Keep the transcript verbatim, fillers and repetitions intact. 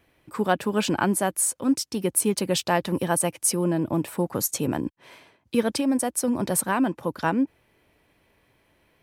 kuratorischen Ansatz und die gezielte Gestaltung ihrer Sektionen und Fokusthemen. Ihre Themensetzung und das Rahmenprogramm